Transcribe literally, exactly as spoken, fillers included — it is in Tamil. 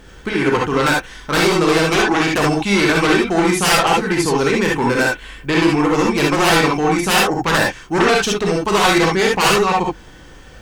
ஈடுபட்டுள்ளனர். ரயில் நிலையங்கள் உள்ளிட்ட முக்கிய இடங்களில் போலீசார் அதிரடி சோதனை மேற்கொண்டனர். டெல்லி முழுவதும் எண்பதாயிரம் போலீசார் உட்பட ஒரு லட்சத்து முப்பதாயிரம் பேர் பாதுகாப்பு